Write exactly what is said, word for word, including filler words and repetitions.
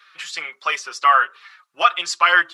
interesting place to start. What inspired